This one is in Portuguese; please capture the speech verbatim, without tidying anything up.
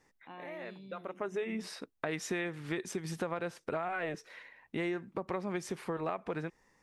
É, dá pra Aí. fazer isso. Aí você vê, você visita várias praias. E aí, a próxima vez que você for lá, por exemplo.